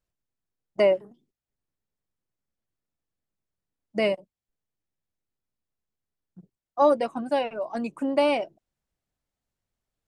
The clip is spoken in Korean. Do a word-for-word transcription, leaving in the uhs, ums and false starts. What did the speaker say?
네, 네. 어, 네, 감사해요. 아니, 근데